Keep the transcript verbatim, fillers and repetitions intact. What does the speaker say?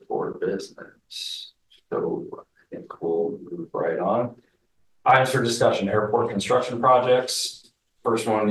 for business. So I think we'll move right on. Items for discussion, airport construction projects. First one